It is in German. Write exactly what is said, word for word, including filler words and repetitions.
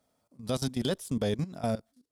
Und das sind die letzten beiden. Äh,